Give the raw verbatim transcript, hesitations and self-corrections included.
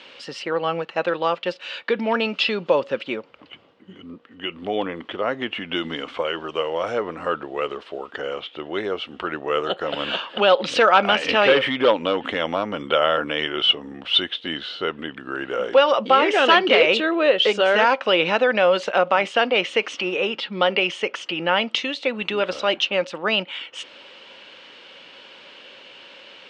is here along with Heather Loftus. Good morning to both of you. Good, good morning. Could I get you to do me a favor, though? I haven't heard the weather forecast. Do we have some pretty weather coming? Well, sir, I must I, tell you. In case you don't know, Kim, I'm in dire need of some sixty, seventy degree days. Well, by You're Sunday. Get your wish, exactly. Sir. Heather knows. Uh, by Sunday, sixty-eight. Monday, sixty-nine. Tuesday, we do have a slight chance of rain.